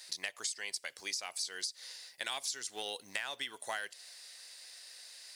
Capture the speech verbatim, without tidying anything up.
neck restraints by police officers, and officers will now be required